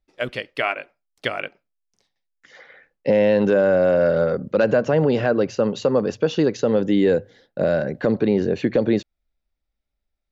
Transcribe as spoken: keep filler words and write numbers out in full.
Okay, got it, got it. And uh, but at that time we had like some some of especially like some of the uh, uh, companies, a few companies